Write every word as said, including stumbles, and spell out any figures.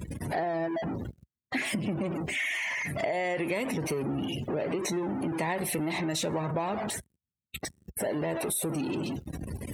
آه آه رجعت له تاني وقالت له انت عارف ان احنا شبه بعض؟ فقال لها تقصدي ايه؟